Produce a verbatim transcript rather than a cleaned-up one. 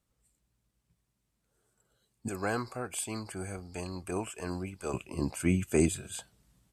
The ramparts seem to have been built and rebuilt in three phases.